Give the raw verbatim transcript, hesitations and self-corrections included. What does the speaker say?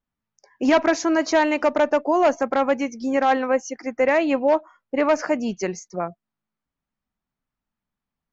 Я прошу Начальника протокола сопроводить Генерального секретаря Его Превосходительство.